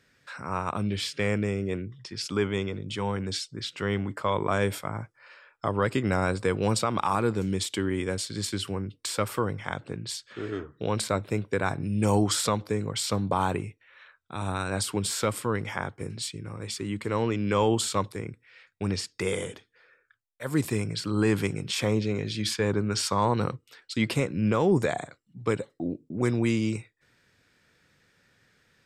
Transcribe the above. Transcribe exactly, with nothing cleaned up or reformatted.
uh, understanding and just living and enjoying this this dream we call life, I I recognize that once I'm out of the mystery, that's this is when suffering happens. Mm-hmm. Once I think that I know something or somebody, uh, that's when suffering happens. You know, they say you can only know something when it's dead. Everything is living and changing, as you said in the sauna. So you can't know that. But when we